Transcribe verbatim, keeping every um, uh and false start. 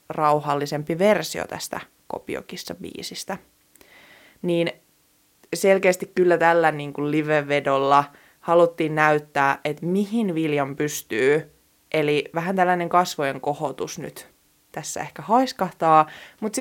rauhallisempi versio tästä Kopiokissa-biisistä. Niin selkeästi kyllä tällä niin kuin live-vedolla haluttiin näyttää, että mihin William pystyy. Eli vähän tällainen kasvojen kohotus nyt tässä ehkä haiskahtaa, mutta